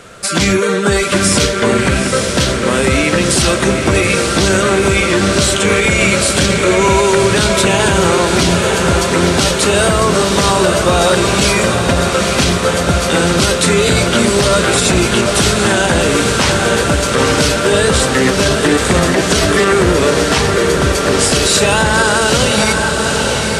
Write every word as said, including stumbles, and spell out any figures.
You make it so great, my evening so complete when we in the streets to go downtown. Tell them all about you, and I take you out to shake it tonight. The best thing that can come to the girl is a shine.